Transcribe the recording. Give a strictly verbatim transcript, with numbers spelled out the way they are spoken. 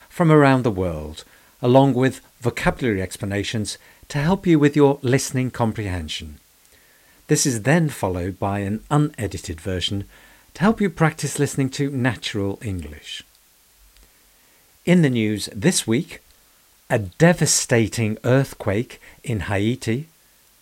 from around the world, along with vocabulary explanations to help you with your listening comprehension. This is then followed by an unedited version to help you practice listening to natural English. In the news this week, a devastating earthquake in Haiti,